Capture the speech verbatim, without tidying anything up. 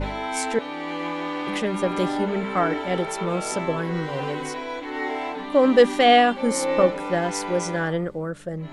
restrictions of the human heart at its most sublime moments. Combeferre, who spoke thus, was not an orphan.